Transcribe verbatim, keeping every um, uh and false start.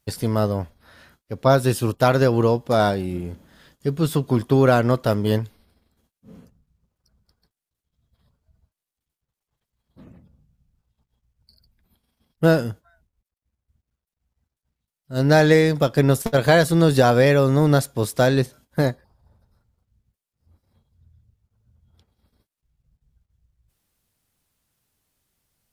estimado, que puedas disfrutar de Europa y, y pues su cultura, ¿no? También. Ah, ándale, para que nos trajeras unos llaveros, ¿no? Unas postales.